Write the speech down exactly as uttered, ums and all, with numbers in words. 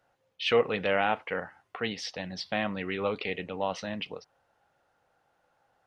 Shortly thereafter, Priest and his family relocated to Los Angeles.